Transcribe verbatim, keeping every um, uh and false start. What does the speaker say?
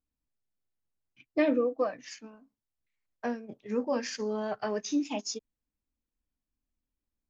那如果说，嗯，如果说，呃，我听起来其